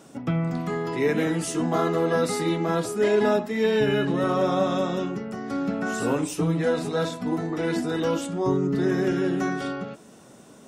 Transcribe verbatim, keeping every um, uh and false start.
Tiene en su mano las cimas de la tierra, son suyas las cumbres de los montes.